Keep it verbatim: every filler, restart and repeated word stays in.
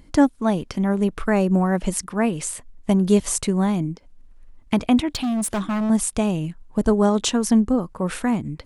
doth late and early pray more of his grace than gifts to lend, and entertains the harmless day with a well-chosen book or friend.